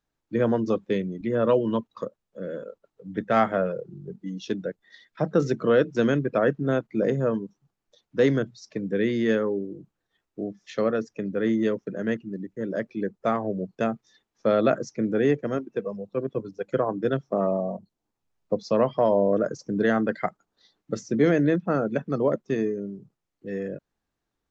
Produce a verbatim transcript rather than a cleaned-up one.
ليها منظر تاني، ليها رونق آه، بتاعها اللي بيشدك. حتى الذكريات زمان بتاعتنا تلاقيها دايما في اسكندرية و... وفي شوارع اسكندرية وفي الأماكن اللي فيها الأكل بتاعهم وبتاع. فلا اسكندرية كمان بتبقى مرتبطة بالذاكرة عندنا. ف... فبصراحة لا، اسكندرية عندك حق. بس بما إن احنا اللي احنا الوقت